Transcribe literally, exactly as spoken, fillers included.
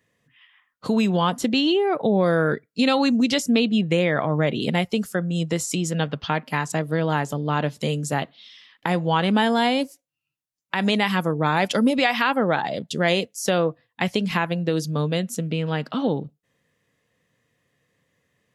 who we want to be, or, you know, we, we just may be there already. And I think for me, this season of the podcast, I've realized a lot of things that I want in my life. I may not have arrived, or maybe I have arrived, right? So I think having those moments and being like, oh,